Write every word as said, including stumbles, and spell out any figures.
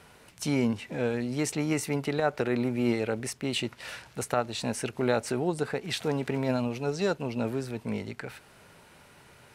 тень. Если есть вентилятор или веер, обеспечить достаточную циркуляцию воздуха. И что непременно нужно сделать? Нужно вызвать медиков.